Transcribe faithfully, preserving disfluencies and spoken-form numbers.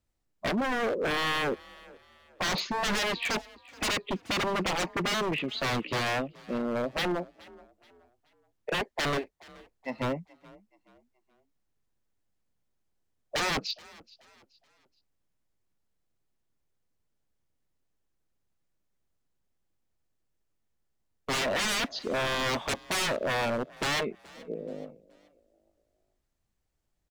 Ama e, aslında hani çok tereddütlerimde de haklı değilmişim sanki ya. E, ama evet, hani, hı hı. Evet. E, evet. E, hatta e, şey, e,